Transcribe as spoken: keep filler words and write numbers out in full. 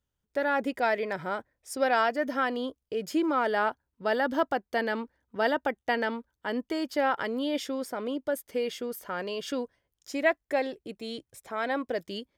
उत्तराधिकारिणः स्वराजधानी एझिमाला, वलभपत्तनम्, वलपट्टणम्, अन्ते च अन्येषु समीपस्थेषु स्थानेषु चिरक्कल् इति स्थानं प्रति